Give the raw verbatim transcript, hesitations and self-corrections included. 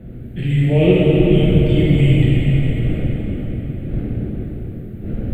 Revolve in the wind.